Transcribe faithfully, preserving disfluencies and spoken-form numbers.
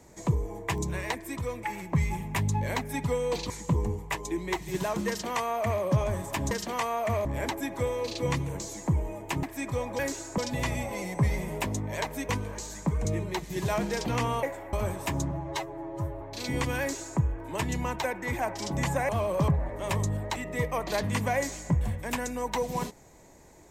Empty gon' be empty go. They make the loudest noise. That's noise. Empty go go. Empty go go. Empty go. They make the loudest noise. Do you mind? Money matter, they had to decide. Oh, oh, it they utter divide, and I no go one.